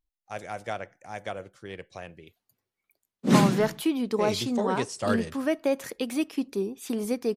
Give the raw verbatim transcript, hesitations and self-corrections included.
I've, I've got to, I've got to create a plan B. En vertu du droit hey, chinois, started, ils pouvaient être exécutés s'ils étaient